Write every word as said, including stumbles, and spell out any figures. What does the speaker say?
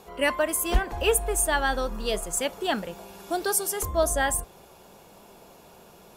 reaparecieron este sábado diez de septiembre junto a sus esposas